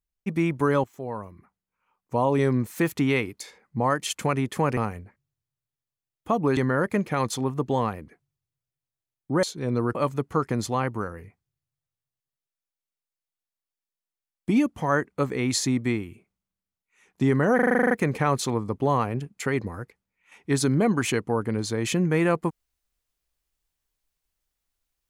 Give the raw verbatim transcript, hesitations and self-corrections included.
A B Braille Forum, Volume fifty-eight, March twenty twenty-nine. Published American Council of the Blind. Read in the of the Perkins Library. Be a part of A C B. The American Council of the Blind, trademark, is a membership organization made up of